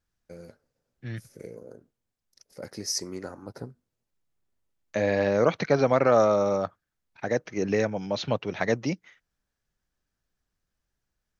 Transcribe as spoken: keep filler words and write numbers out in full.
مم. في, في اكل السمين عامه. آه رحت كذا مرة، حاجات اللي هي مصمت والحاجات دي.